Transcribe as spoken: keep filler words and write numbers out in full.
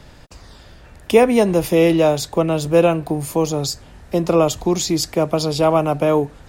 Què havien de fer elles quan es veren confoses entre les cursis que passejaven a peu